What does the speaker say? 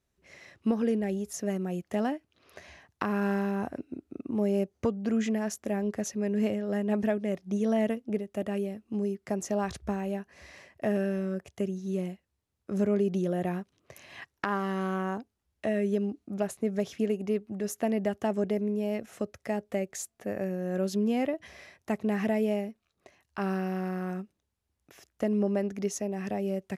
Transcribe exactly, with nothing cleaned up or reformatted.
mohli najít své majitele. A moje poddružná stránka se jmenuje Lena Brauner Dealer, kde teda je můj kancelář Pája, který je v roli dílera. A je vlastně ve chvíli, kdy dostane data ode mě, fotka, text, rozměr, tak nahraje a v ten moment, kdy se nahraje, tak